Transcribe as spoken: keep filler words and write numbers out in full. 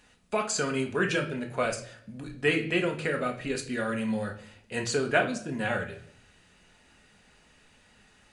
fuck Sony, we're jumping the Quest. They, they don't care about P S V R anymore. And so that was the narrative.